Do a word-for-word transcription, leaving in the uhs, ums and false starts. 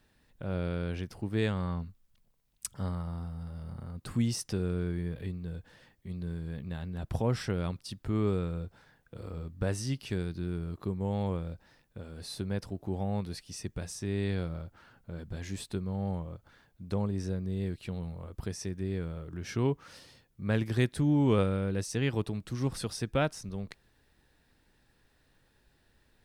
Euh, j'ai trouvé un, un, un twist, euh, une, une, une, une approche un petit peu euh, euh, basique de comment euh, euh, se mettre au courant de ce qui s'est passé euh, euh, bah justement euh, dans les années qui ont précédé euh, le show. Malgré tout, euh, la série retombe toujours sur ses pattes, donc